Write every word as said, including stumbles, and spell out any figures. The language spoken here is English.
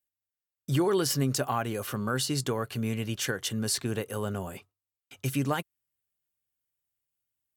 You're listening to audio from Mercy's Door Community Church in Mascoutah, Illinois. If you'd like